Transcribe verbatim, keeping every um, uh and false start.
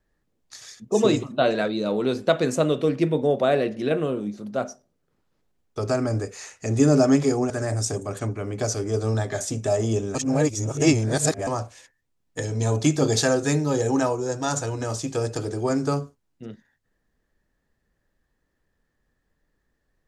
¿Cómo Sí, disfrutás de la vida, boludo? Si estás pensando todo el tiempo en cómo pagar el alquiler, no lo disfrutás. totalmente. Entiendo también que uno tenés, no sé, por ejemplo, en mi caso, que quiero tener una casita ahí en la y no sé qué más. Eh, mi autito que ya lo tengo y alguna boludez más, algún negocito de esto que te cuento. Mm.